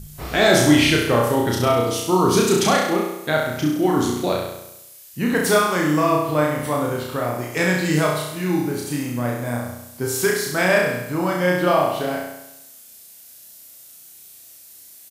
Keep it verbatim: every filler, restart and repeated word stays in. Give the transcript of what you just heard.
As we shift our focus now to the Spurs, it's a tight one after two quarters of play. You can tell they love playing in front of this crowd. The energy helps fuel this team right now. The sixth man is doing their job, Shaq.